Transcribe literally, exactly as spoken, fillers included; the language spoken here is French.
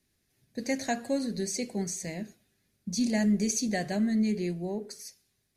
Peut-être à cause de ces concerts, Dylan décida d'emmener les Who